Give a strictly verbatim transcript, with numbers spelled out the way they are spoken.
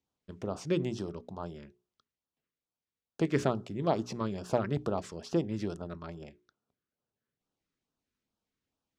プラスでにじゅうろくまんえん。ペケさんきにはいちまんえんさらにプラスをしてにじゅうななまんえん。